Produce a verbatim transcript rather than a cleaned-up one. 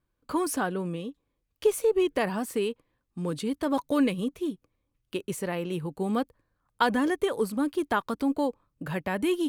لاکھوں سالوں میں کسی بھی طرح سے مجھے توقع نہیں تھی کہ اسرائیلی حکومت عدالت عظمیٰ کی طاقتوں کو گھٹا دے گی۔